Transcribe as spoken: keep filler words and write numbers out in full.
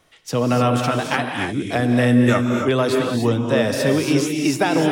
So and then I was trying to at you, and then yeah. realised that you weren't there. So is is that all